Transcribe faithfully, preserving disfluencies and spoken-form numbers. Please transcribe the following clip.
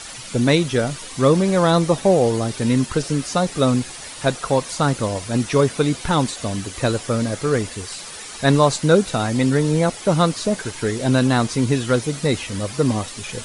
The Major, roaming around the hall like an imprisoned cyclone, had caught sight of and joyfully pounced on the telephone apparatus, and lost no time in ringing up the Hunt secretary and announcing his resignation of the mastership.